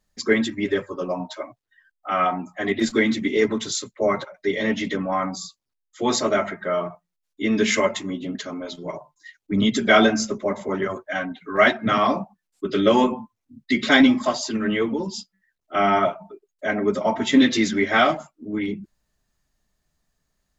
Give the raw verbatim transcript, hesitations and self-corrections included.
is going to be there for the long term. Um, and it is going to be able to support the energy demands for South Africa in the short to medium term as well. We need to balance the portfolio, and right now, with the low declining costs in renewables, uh, and with the opportunities we have, we